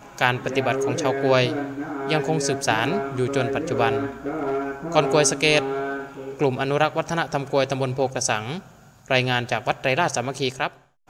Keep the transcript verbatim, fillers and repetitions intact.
การปฏิบัติของชาวกวยยังคงสืบสานอยู่จนปัจจุบันคอนกวยสเกตกลุ่มอนุรักษ์วัฒนธรรมกวยตำบลโพกระสังรายงานจากวัดไตรราชสามัคคีครับ